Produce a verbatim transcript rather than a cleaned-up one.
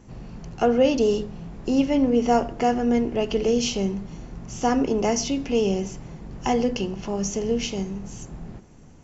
Already, even without government regulation, some industry players are looking for solutions.